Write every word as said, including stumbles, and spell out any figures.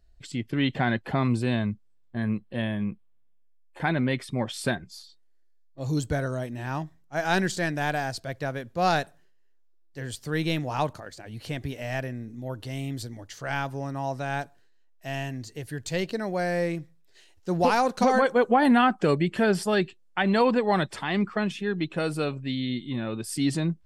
sixty-three kind of comes in and and kind of makes more sense. Well, who's better right now? I, I understand that aspect of it, but there's three game wild cards now. You can't be adding more games and more travel and all that. And if you're taking away the wild card, wait, wait, wait, why not though? Because like I know that we're on a time crunch here because of the you know the season